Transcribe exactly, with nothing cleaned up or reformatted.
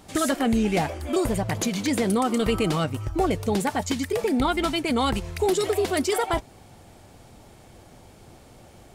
Toda família. Blusas a partir de dezenove reais e noventa e nove centavos. Moletons a partir de trinta e nove reais e noventa e nove centavos. Conjuntos infantis a partir...